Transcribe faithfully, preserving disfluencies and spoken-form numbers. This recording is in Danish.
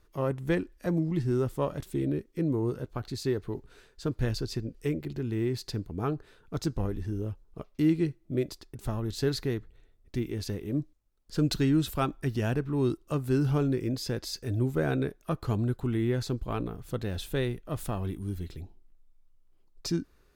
og et væld af muligheder for at finde en måde at praktisere på, som passer til den enkelte læges temperament og tilbøjeligheder, og ikke mindst et fagligt selskab, D S A M, som drives frem af hjerteblod og vedholdende indsats af nuværende og kommende kolleger, som brænder for deres fag og faglig udvikling. Tid